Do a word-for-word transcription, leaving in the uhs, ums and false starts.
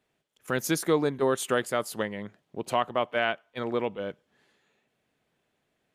Francisco Lindor strikes out swinging. We'll talk about that in a little bit.